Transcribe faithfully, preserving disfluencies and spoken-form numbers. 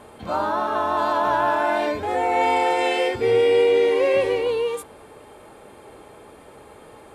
My babies.